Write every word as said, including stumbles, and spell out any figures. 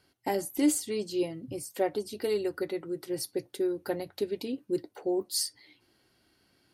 As this region is strategically located with respect to connectivity with ports.